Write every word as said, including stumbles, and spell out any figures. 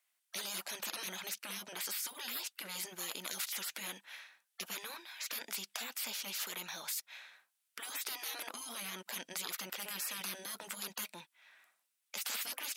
Ellie konnte immer noch nicht glauben, dass es so leicht gewesen war, ihn aufzuspüren. Aber nun standen sie tatsächlich vor dem Haus. Bloß den Namen Orion konnten sie auf den Klingelschildern nirgendwo entdecken. Ist das wirklich